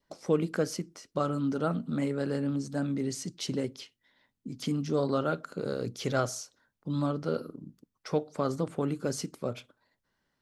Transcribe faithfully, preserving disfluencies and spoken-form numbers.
folik asit barındıran meyvelerimizden birisi çilek. İkinci olarak e, kiraz. Bunlarda çok fazla folik asit var.